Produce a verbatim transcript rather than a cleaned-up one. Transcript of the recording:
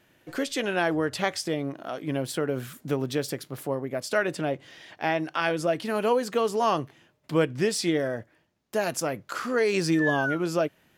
Christian and I were texting, uh, you know, sort of the logistics before we got started tonight. And I was like, you know, it always goes long. But this year, that's like crazy long. It was like